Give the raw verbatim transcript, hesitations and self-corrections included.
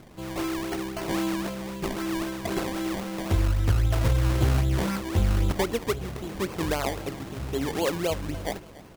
So just what you see for tonight, and you can say, oh, a lovely